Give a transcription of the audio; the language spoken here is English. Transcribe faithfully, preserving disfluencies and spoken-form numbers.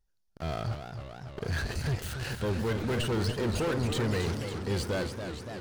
uh, which, which was important to me, is that